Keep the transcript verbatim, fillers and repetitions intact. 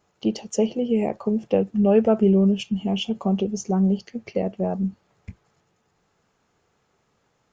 Die tatsächliche Herkunft der neubabylonischen Herrscher konnte bislang nicht geklärt werden.